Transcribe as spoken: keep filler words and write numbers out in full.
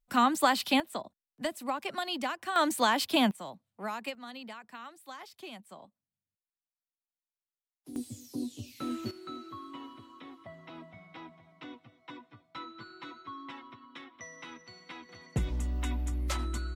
com slash cancel. That's rocketmoney.com slash cancel. rocketmoney.com slash cancel.